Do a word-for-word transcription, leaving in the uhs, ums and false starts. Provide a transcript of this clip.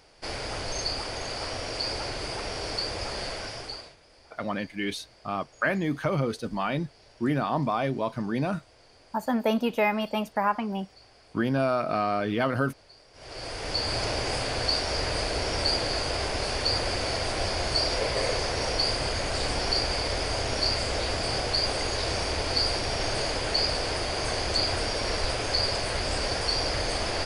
I want to introduce a brand new co-host of mine, Rena Ambai. Welcome, Rena. Awesome. Thank you, Jeremy. Thanks for having me. Rena, uh, you haven't heard.